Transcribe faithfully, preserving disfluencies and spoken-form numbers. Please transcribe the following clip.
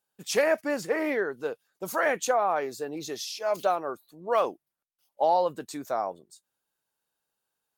The champ is here, the, the franchise, and he's just shoved on her throat all of the two thousands.